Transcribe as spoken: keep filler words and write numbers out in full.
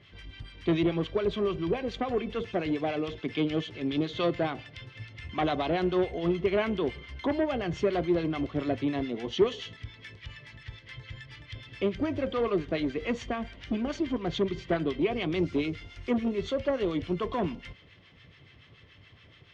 Te diremos cuáles son los lugares favoritos para llevar a los pequeños en Minnesota. Malabareando o integrando. ¿Cómo balancear la vida de una mujer latina en negocios? Encuentra todos los detalles de esta y más información visitando diariamente el minnesota de hoy punto com.